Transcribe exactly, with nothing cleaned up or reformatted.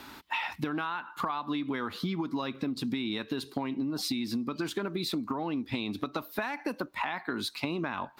they're not probably where he would like them to be at this point in the season, but there's going to be some growing pains. But the fact that the Packers came out